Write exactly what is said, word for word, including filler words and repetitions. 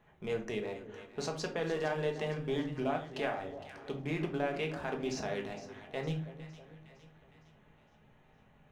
मिलती रहे। तो सबसे पहले जान लेते हैं बीट ब्लॉक क्या है। तो बीट ब्लॉक एक हर्बिसाइड है, यानी